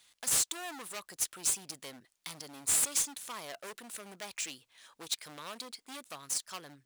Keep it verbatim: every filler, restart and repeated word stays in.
A storm of rockets preceded them, and an incessant fire opened from the battery, which commanded the advanced column.